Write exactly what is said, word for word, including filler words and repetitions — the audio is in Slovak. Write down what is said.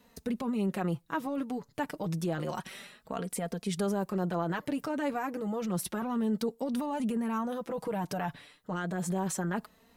s pripomienkami a voľbu tak oddialila. Koalícia totiž do zákona dala napríklad aj vágnu možnosť parlamentu odvolať generálneho prokurátora. Vláda zdá sa na